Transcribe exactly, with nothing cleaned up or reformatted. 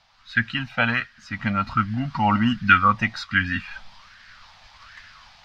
Ce qu'il fallait, c'est que notre goût pour lui devint exclusif.